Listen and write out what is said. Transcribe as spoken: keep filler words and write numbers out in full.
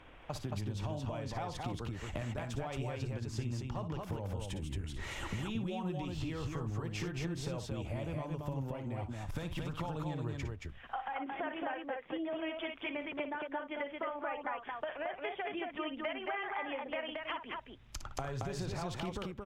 hostage in his home by his housekeeper, and that's why he hasn't been seen in public for almost two years. We wanted to hear from Richard himself. We have him on the phone right now. Thank you for calling in, Richard. I'm sorry, but Senior Richard Simmons cannot come to the phone right now. But rest assured, he is doing very well and he is very happy. Uh, is this his housekeeper?